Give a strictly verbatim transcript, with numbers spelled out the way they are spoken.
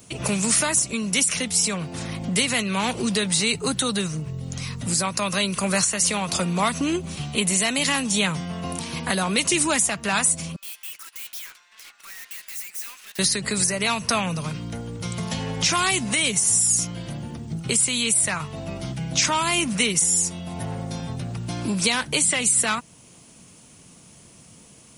Qu'on vous fasse une description d'événements ou d'objets autour de vous. Vous entendrez une conversation entre Martin et des Amérindiens. Alors mettez-vous à sa place et écoutez bien. Voilà quelques exemples de ce que vous allez entendre. Try this. Essayez ça. Try this. Ou bien essaye ça.